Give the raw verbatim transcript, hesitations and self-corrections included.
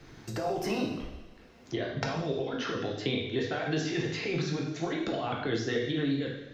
double teamed. Yeah, double or triple team. You're starting to see the teams with three blockers there. You know, you got